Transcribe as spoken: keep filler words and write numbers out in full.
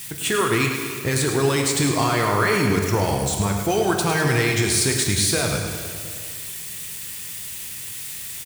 Security as it relates to I R A withdrawals. My full retirement age is sixty-seven.